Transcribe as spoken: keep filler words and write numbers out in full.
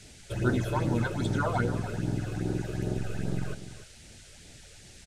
Pretty fun when it was dry.